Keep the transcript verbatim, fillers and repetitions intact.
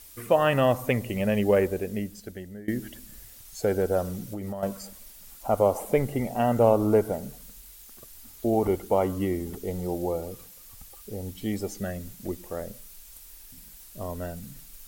refine our thinking in any way that it needs to be moved, so that um, we might have our thinking and our living ordered by you in your word. In Jesus' name we pray. Amen.